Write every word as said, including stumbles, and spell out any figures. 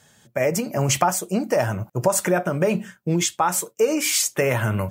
Padding é um espaço interno. Eu posso criar também um espaço externo.